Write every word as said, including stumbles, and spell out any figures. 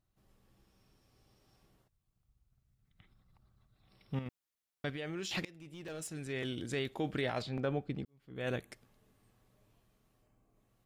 مم. ما بيعملوش حاجات جديدة مثلا زي ال... زي كوبري، عشان ده ممكن يكون في بالك.